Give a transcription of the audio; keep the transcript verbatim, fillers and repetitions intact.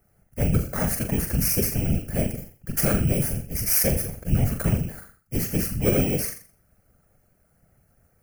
and with obstacles consistently pending, determination is essential in overcoming them. It's this willingness